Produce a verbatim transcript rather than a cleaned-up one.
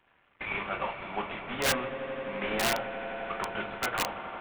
also motivieren, mehr Produkte zu verkaufen.